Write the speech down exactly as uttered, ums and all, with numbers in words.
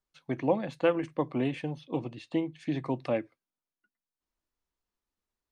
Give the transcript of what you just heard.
with long-established populations of a distinct physical type.